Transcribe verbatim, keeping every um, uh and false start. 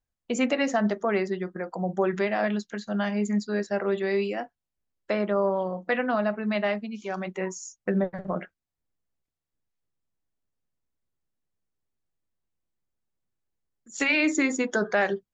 Es interesante por eso, yo creo, como volver a ver los personajes en su desarrollo de vida, pero, pero no, la primera definitivamente es, es mejor. Sí, sí, sí, total.